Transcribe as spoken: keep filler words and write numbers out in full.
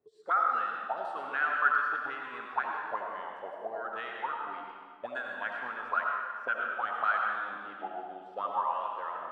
Scotland also now participating in pilot program for four-day work week, and then the next one is like seven point five million people will do summer all of their own.